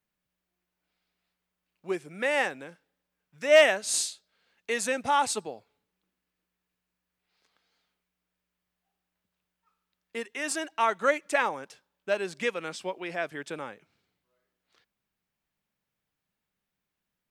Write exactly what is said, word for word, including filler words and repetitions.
With men, this is impossible. It isn't our great talent that has given us what we have here tonight.